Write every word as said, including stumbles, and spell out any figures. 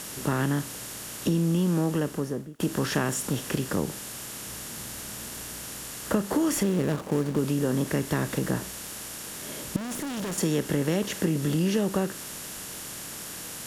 Pana in ni mogla pozabiti pošastnih krikov. Kako se je lahko zgodilo nekaj takega? Misliš, da se je preveč približal kak